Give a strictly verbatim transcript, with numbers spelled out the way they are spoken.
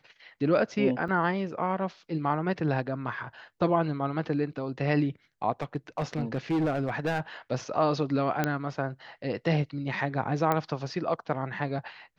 دلوقتي مم. انا عايز اعرف المعلومات اللي هجمعها. طبعا المعلومات اللي انت قلتها لي اعتقد اصلا مم. كفيلة لوحدها، بس اقصد لو انا مثلا آه، تاهت مني حاجة، عايز اعرف تفاصيل اكتر عن حاجة،